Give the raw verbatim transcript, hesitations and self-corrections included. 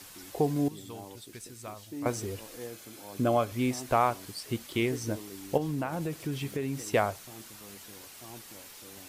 como os outros precisavam fazer. Não havia status, riqueza ou nada que os diferenciasse.